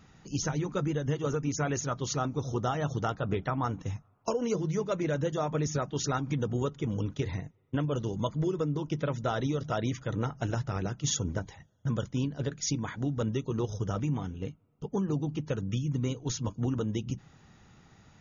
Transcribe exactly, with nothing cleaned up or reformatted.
ईसाइयों का भी रद्द है जो हजरत ईसा अलैहिस्सलाम को खुदा या खुदा का बेटा मानते हैं, और उन यहूदियों का भी रद्द है जो आप अलैहिस्सलाम की नबूवत के मुनकिर हैं। नंबर दो, मकबूल बंदों की तरफदारी और तारीफ करना अल्लाह ताला की सुन्नत है। नंबर तीन, अगर किसी महबूब बंदे को लोग खुदा भी मान ले तो उन लोगों की तरदीद में उस मकबूल बंदे की